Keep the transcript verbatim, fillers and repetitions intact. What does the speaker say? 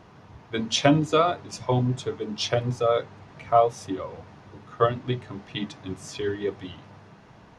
Vicenza is home to Vicenza Calcio, who currently compete in Serie B.